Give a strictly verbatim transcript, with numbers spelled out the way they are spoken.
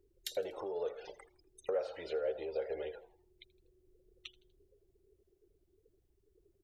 any cool like recipes or ideas I can make.